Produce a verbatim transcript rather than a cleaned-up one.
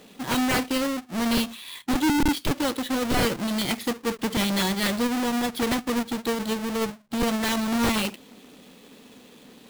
আমরা কেউ মানে নতুন জিনিসটাকে অত সহজে মানে অ্যাকসেপ্ট করতে চাই না, যার যেগুলো আমরা চেনা পরিচিত, যেগুলো দিয়ে আমরা মনে হয়